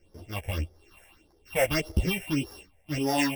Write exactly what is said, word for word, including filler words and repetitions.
Okay. So that's perfect along